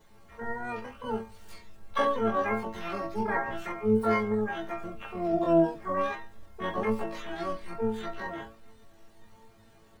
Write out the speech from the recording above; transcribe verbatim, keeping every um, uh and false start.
ก็คือในวันสุดท้ายอย่างที่บอกนะคะเพิ่งแจ้งเมื่อวานตอนกลางคืนเลยเพราะว่าในวันสุดท้ายค่ะเพิ่งคัดออก